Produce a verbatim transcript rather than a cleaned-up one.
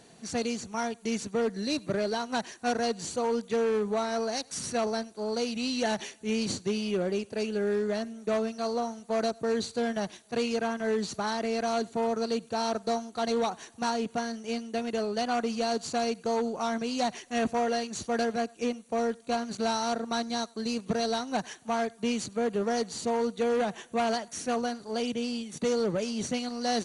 Sa Smart this bird libre lang. Red Soldier while Excellent Lady uh, is the ready trailer and going along for the first turn. Uh, three runners batted out for the lead. Cardong Kaniwa, Maipan in the middle, then on the outside go Army. Uh, four lengths further back in fourth comes La Armagnac libre lang. Uh, Mark this bird, Red Soldier uh, while Excellent Lady still racing in less.